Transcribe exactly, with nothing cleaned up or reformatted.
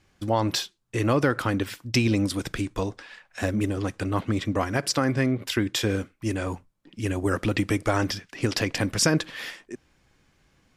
want in other kind of dealings with people, um, you know, like the not meeting Brian Epstein thing through to, you know, you know, we're a bloody big band, he'll take ten percent.